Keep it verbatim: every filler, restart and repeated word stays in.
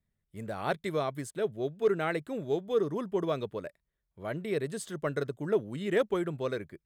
இந்த ஆர்டிஓ ஆஃபீஸ்ல ஒவ்வொரு நாளைக்கும் ஒவ்வொரு ரூல் போடுவாங்க போல, வண்டிய ரெஜிஸ்டர் பண்றதுக்குள்ள உயிரே போயிடும் போல இருக்கு.